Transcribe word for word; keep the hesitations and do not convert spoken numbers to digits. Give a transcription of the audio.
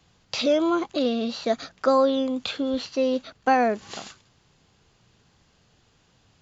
Tim is going to see birds.